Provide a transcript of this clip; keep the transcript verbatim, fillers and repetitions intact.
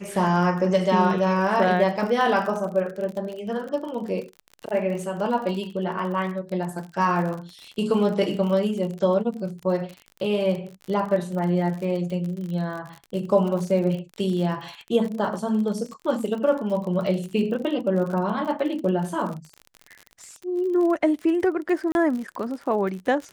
Exacto, ya, ya, Sí, ya, ya ha exacto. cambiado la cosa, pero, pero también es solamente como que regresando a la película, al año que la sacaron, y como te, y como dices, todo lo que fue eh, la personalidad que él tenía, y cómo se vestía, y hasta, o sea, no sé cómo decirlo, pero como, como el filtro que le colocaban a la película, ¿sabes? Sí, no, el filtro creo que es una de mis cosas favoritas